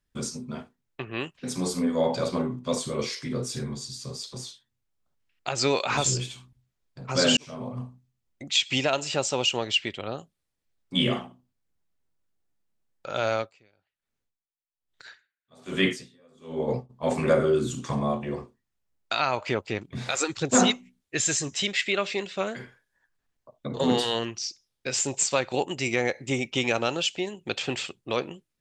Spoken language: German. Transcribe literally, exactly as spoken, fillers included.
Wissen, ne? Mhm. Jetzt musst du mir überhaupt erstmal was über das Spiel erzählen. Was ist das? Was, Also welche hast, Richtung? hast du sch- Adventure, oder? Spiele an sich hast du aber schon mal gespielt, oder? Ja. Äh, okay. Das bewegt sich eher so auf dem Level Super Mario. Ah, okay, okay. Also im Prinzip ist es ein Teamspiel auf jeden Fall. Ja, gut. Und es sind zwei Gruppen, die, geg- die gegeneinander spielen mit fünf Leuten.